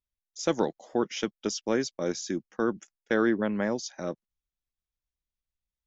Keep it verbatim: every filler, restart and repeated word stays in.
Several courtship displays by superb fairy wren males have.